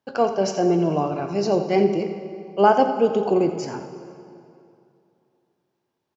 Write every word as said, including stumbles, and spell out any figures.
que el testament hològraf és autèntic, l'ha de protocol·litzar.